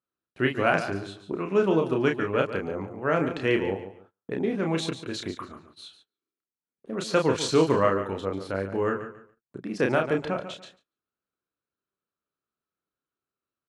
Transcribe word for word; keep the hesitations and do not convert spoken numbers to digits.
Three glasses, with a little of the liquor left in them, were on the table, and near them were some biscuit crumbs. There were several silver articles on the sideboard, but these had not been touched.